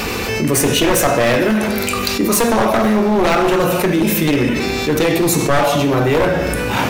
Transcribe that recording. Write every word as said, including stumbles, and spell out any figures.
Você tira essa pedra e você coloca ela em algum lugar onde ela fica bem firme. Eu tenho aqui um suporte de madeira